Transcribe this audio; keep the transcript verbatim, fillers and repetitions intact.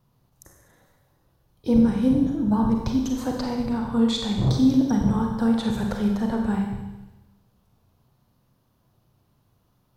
Immerhin war mit Titelverteidiger Holstein Kiel ein norddeutscher Vertreter dabei.